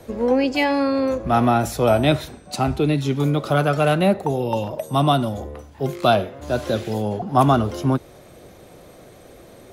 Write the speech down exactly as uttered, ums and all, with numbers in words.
すごいじゃん。まあまあそうだね、ちゃんとね自分の体からねこうママのおっぱいだったらこうママの気持ち